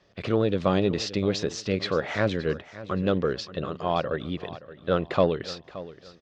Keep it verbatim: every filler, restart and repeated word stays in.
I could only divine and distinguish that stakes were hazarded on numbers and on odd or even, and on colors.